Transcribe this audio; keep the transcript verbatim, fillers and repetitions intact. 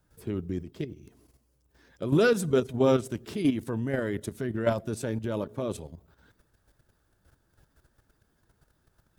who would be the key. Elizabeth was the key for Mary to figure out this angelic puzzle.